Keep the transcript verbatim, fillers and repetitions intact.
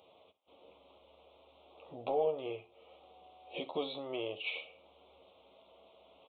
Бонни и Кузьмич.